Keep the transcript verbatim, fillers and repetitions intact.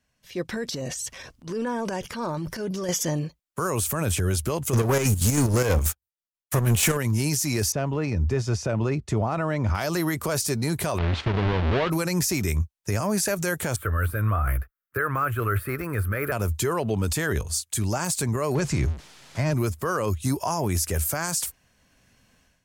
For your purchase, Blue Nile dot com, code LISTEN. Burrow's furniture is built for the way you live. From ensuring easy assembly and disassembly to honoring highly requested new colors for the award-winning seating, they always have their customers in mind. Their modular seating is made out of durable materials to last and grow with you. And with Burrow, you always get fast,